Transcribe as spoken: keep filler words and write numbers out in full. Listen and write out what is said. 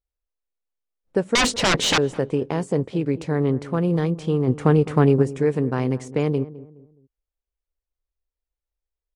The first chart shows that the S and P return in twenty nineteen and twenty twenty was driven by an expanding